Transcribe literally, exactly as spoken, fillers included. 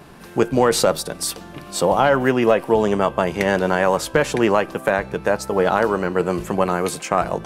with more substance. So I really like rolling them out by hand, and I especially like the fact that that's the way I remember them from when I was a child.